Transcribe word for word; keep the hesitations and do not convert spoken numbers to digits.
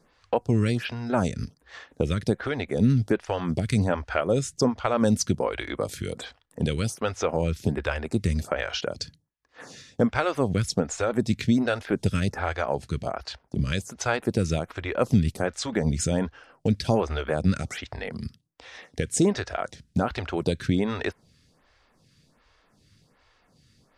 Operation Lion. Der Sarg der Königin wird vom Buckingham Palace zum Parlamentsgebäude überführt. In der Westminster Hall findet eine Gedenkfeier statt. Im Palace of Westminster wird die Queen dann für drei Tage aufgebahrt. Die meiste Zeit wird der Sarg für die Öffentlichkeit zugänglich sein und Tausende werden Abschied nehmen. Der zehnte Tag nach dem Tod der Queen ist